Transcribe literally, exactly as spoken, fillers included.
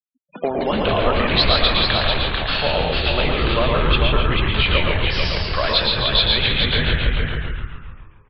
For one dollar, any slices cut. Fall flavor lovers, free show. Prices, prices,